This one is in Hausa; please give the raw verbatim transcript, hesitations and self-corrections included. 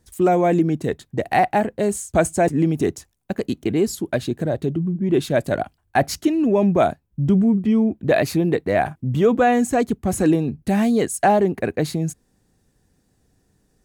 Flour Limited da I R S Pasta Limited aka ƙirƙire su a shekara ta dubu biyu da sha tara. A cikin Nuwamba dubu biyu da ashirin da ɗaya, biyo bayan sake fasalin ta hanyar tsarin ƙarƙashin